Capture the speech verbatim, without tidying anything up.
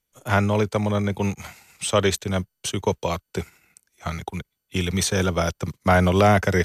hän oli tämmöinen niin kuin sadistinen psykopaatti, ihan niin kuin ilmiselvä, että mä en ole lääkäri,